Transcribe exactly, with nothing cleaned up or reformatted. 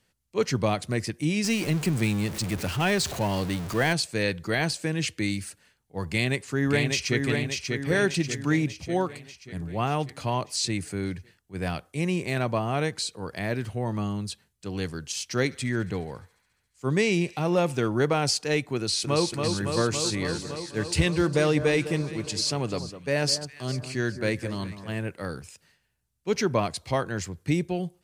ButcherBox makes it easy and convenient to get the highest quality grass-fed, grass-finished beef, organic free-range chicken, chicken, heritage breed pork, and wild-caught seafood without any antibiotics or added hormones, delivered straight to your door. For me, I love their ribeye steak with a smoked and reverse seared, their tender belly bacon, which is some of the best uncured bacon on planet Earth. ButcherBox partners with people